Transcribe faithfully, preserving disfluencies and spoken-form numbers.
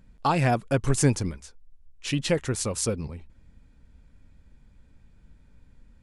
I have a presentiment. She checked herself suddenly.